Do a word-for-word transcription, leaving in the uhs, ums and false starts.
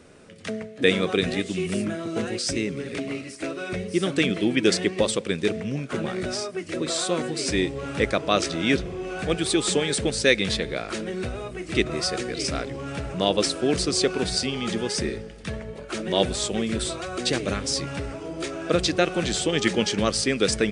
Tenho aprendido muito com você, minha irmã. E não tenho dúvidas que posso aprender muito mais, pois só você é capaz de ir onde os seus sonhos conseguem chegar. Que nesse aniversário, novas forças se aproximem de você. Novos sonhos te abracem, para te dar condições de continuar sendo esta